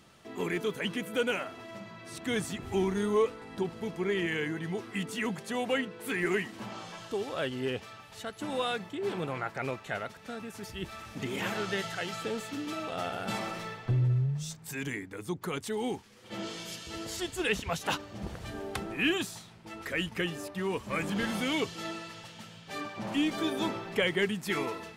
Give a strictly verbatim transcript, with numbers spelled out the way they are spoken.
俺と対決だな。しかし俺はトッププレイヤーよりもいちおくちょう倍強い。とはいえ社長はゲームの中のキャラクターですし、リアルで対戦するのは失礼だぞ課長。失礼しました。よし、開会式を始めるぞ。行くぞ係長。